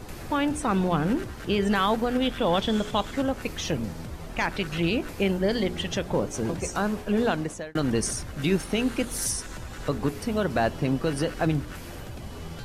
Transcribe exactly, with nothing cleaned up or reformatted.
Point someone is now going to be taught in the popular fiction category in the literature courses. Okay, I'm a little undecided on this. Do you think it's a good thing or a bad thing? Because, I mean,